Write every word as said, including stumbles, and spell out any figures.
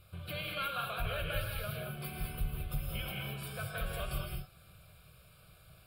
Queima a labareda este amor e o busca até sozinho.